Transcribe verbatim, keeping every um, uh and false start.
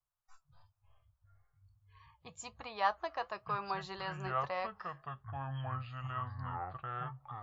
Идти приятно-ка такой мой железный трек.